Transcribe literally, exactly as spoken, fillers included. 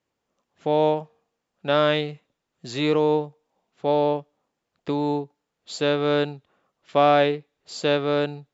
four nine zero four two seven five seven